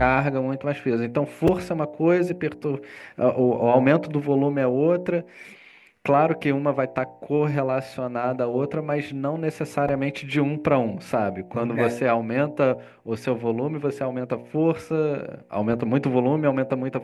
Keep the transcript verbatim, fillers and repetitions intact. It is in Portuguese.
carga muito mais peso. Então, força é uma coisa, hipertro... o, o aumento do volume é outra. Claro que uma vai estar correlacionada à outra, mas não necessariamente de um para um, sabe? Quando É. você aumenta o seu volume, você aumenta a força, aumenta muito o volume, aumenta muito a